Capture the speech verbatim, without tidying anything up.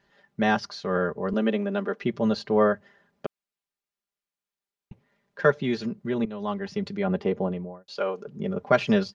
masks or, or limiting the number of people in the store. But curfews really no longer seem to be on the table anymore. So, you know, the question is,